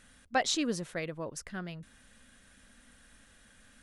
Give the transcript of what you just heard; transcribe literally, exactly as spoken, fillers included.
But she was afraid of what was coming.